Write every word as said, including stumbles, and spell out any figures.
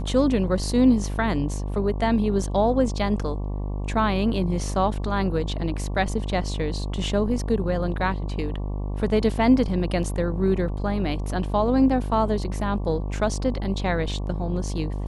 Children were soon his friends, for with them he was always gentle, trying in his soft language and expressive gestures to show his goodwill and gratitude, for they defended him against their ruder playmates and, following their father's example, trusted and cherished the homeless youth.